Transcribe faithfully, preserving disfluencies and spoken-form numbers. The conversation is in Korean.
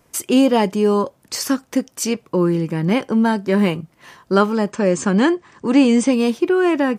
이 라디오 추석특집 오 일간의 음악여행 러브레터에서는 우리 인생의 희로애락